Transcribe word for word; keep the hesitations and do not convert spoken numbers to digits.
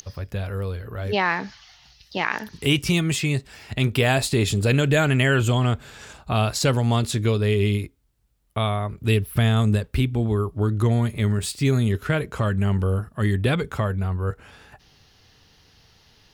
stuff like that earlier, right? Yeah. Yeah. A T M machines and gas stations. I know down in Arizona uh, several months ago, they um, they had found that people were, were going and were stealing your credit card number or your debit card number